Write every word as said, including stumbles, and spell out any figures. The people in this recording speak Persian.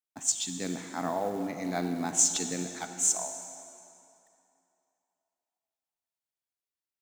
مسجد الحرام الی المسجد الاقصی.